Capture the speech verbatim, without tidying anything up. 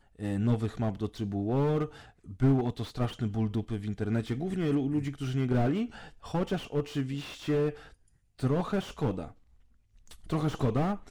nowych map do trybu War. Był o to straszny ból dupy w internecie, głównie ludzi, którzy nie grali, chociaż oczywiście trochę szkoda. Trochę szkoda,